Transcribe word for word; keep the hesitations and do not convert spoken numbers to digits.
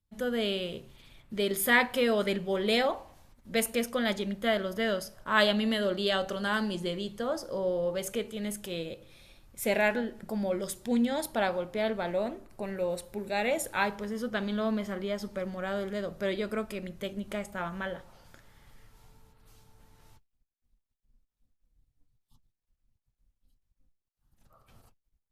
de, del saque o del voleo, ves que es con la yemita de los dedos. Ay, a mí me dolía o tronaban mis deditos, o ves que tienes que cerrar como los puños para golpear el balón con los pulgares. Ay, pues eso también luego me salía súper morado el dedo, pero yo creo que mi técnica estaba mala.